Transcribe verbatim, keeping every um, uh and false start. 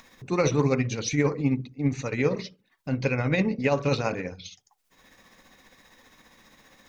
estructures d'organització inferiors, entrenament i altres àrees.